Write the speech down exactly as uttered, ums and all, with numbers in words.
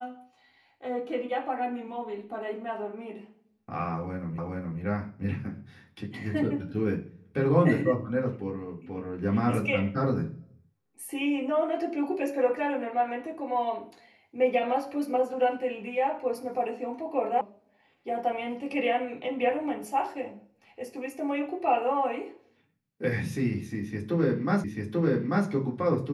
eh, quería apagar mi móvil para irme a dormir. Ah, bueno, mi- ah, bueno, mira, mira, qué, qué suerte tuve. Perdón de todas maneras por, por Es llamar tan que tarde. sí, no, no te preocupes, pero claro, normalmente como me llamas pues más durante el día, pues me pareció un poco raro. Ya también te quería en- enviar un mensaje. ¿Estuviste muy ocupado hoy? Eh, sí, sí, sí, estuve más, sí, estuve más que ocupado,